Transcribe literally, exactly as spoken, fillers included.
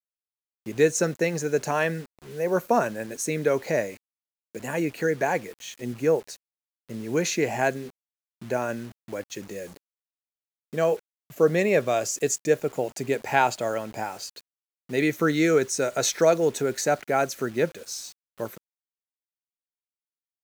You did some things at the time, they were fun and it seemed okay. But now you carry baggage and guilt, and you wish you hadn't done what you did. You know, for many of us, it's difficult to get past our own past. Maybe for you, it's a, a struggle to accept God's forgiveness. Or for